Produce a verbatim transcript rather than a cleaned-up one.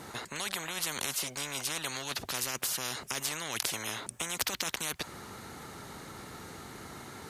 Многим людям эти дни недели могут показаться одинокими, и никто так не описывает.